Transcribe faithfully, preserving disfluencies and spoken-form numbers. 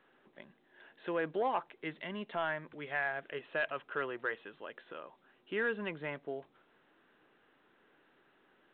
So a block is any time we have a set of curly braces like so. Here is an example